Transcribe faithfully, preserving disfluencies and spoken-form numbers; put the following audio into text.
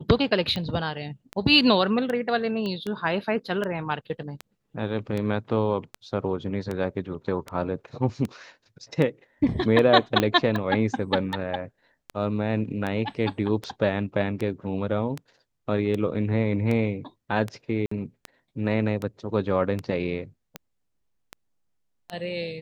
कुत्तों के कलेक्शंस बना रहे हैं, वो भी नॉर्मल रेट वाले नहीं, जो हाई फाई चल रहे हैं मार्केट में। अरे भाई मैं तो अब सरोजनी से जाके जूते उठा लेता हूँ से मेरा कलेक्शन वहीं से बन रहा है। और मैं नाइक के ट्यूब्स पहन पहन के घूम रहा हूँ। और ये लोग इन्हें इन्हें आज के नए नए बच्चों को जॉर्डन चाहिए। अरे